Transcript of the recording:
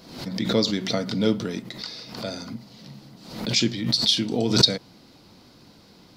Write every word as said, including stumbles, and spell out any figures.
Because we applied the no break um, attribute to all the text.